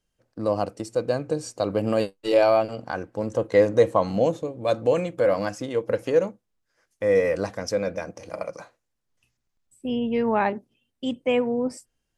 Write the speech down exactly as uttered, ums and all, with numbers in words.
Los artistas de antes tal vez no llegaban al punto que es de famoso Bad Bunny, pero aún así yo prefiero eh, las canciones de antes, la verdad. Sí, yo igual. ¿Y te gusta?